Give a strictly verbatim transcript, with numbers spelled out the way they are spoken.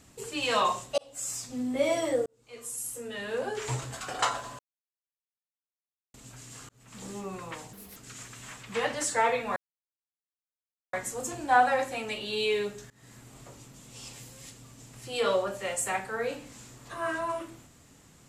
Feel. It's smooth. It's smooth. Ooh. Good describing words. What's another thing that you feel with this, Zachary? Um,